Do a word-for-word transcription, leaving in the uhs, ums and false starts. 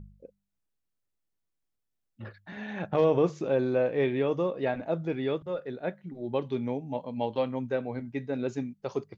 هو بص ال- الرياضة يعني قبل الرياضة الأكل وبرضه النوم. مو- موضوع النوم ده مهم جدا، لازم تاخد